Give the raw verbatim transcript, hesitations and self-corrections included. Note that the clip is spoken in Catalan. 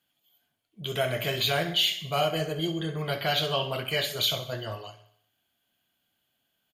Durant aquells anys va haver de viure en una casa del marquès de Cerdanyola.